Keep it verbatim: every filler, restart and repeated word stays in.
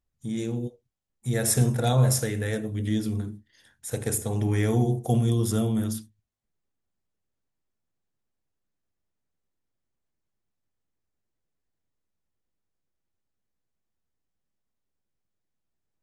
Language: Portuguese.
E eu e é central essa ideia do budismo, né? Essa questão do eu como ilusão mesmo.